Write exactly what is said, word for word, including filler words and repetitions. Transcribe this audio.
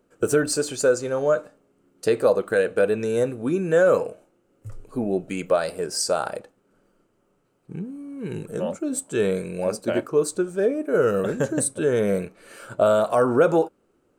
The third sister says, you know what? Take all the credit, but in the end, we know who will be by his side. Hmm, interesting. Wants okay. to get close to Vader. Interesting. uh, our rebel